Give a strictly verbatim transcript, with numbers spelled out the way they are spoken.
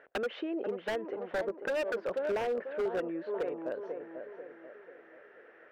A machine invented for the purpose of flying through the newspapers.